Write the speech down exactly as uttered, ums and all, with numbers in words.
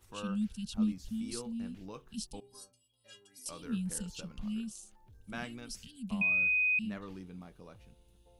prefer how these feel and look over every other pair of seven hundreds. Magnets are never leaving my collection.